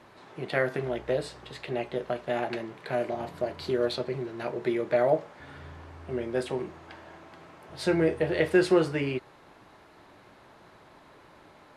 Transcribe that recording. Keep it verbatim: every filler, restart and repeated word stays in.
the entire thing like this. Just connect it like that and then cut it off like here or something, and then that will be your barrel. I mean, this one, assuming if, if this was the